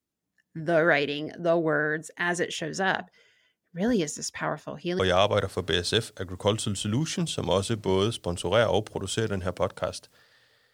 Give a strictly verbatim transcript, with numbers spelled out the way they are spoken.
the writing, the words as it shows up, really is this powerful healing. Og jeg arbejder for B S F Agricultural Solutions, som også både sponsorerer og producerer den her podcast.